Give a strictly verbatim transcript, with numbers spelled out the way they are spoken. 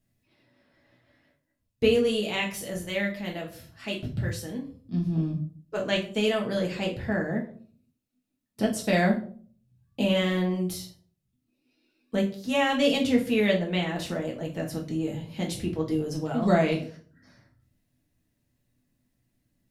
Bailey acts as their kind of hype person, mm-hmm. but like they don't really hype her. That's fair. And like, yeah, they interfere in the match, right? Like that's what the hench people do as well. Right.